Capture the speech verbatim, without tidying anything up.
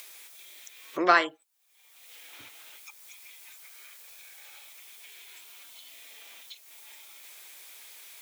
Vai.